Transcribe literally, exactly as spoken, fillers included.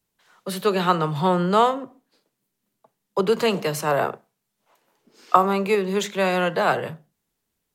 Och så tog jag hand om honom. Och då tänkte jag så här, ja men gud, hur skulle jag göra där?